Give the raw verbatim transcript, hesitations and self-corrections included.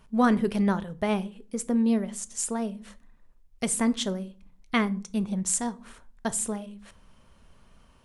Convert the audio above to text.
One who cannot obey is the merest slave, essentially, and in himself, a slave.